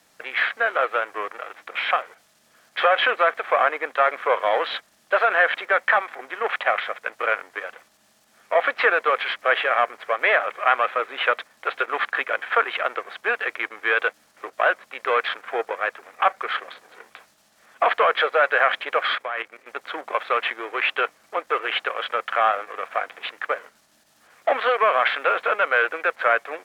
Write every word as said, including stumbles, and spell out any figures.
die schneller sein würden als der Schall. Churchill sagte vor einigen Tagen voraus, dass ein heftiger Kampf um die Luftherrschaft entbrennen werde. Offizielle deutsche Sprecher haben zwar mehr als einmal versichert, dass der Luftkrieg ein völlig anderes Bild ergeben werde, sobald die deutschen Vorbereitungen abgeschlossen sind. Auf deutscher Seite herrscht jedoch Schweigen in Bezug auf solche Gerüchte und Berichte aus neutralen oder feindlichen Quellen. Umso überraschender ist eine Meldung der Zeitung